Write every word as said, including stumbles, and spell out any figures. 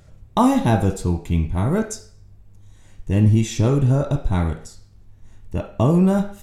I have a talking parrot." Then he showed her a parrot. The owner